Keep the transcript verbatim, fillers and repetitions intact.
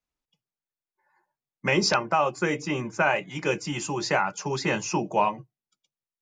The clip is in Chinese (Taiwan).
没想到最近在一个技术下出现曙光